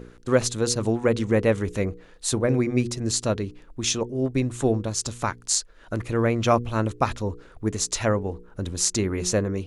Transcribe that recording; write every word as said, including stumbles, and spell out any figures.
The rest of us have already read everything, so when we meet in the study, we shall all be informed as to facts, and can arrange our plan of battle with this terrible and mysterious enemy.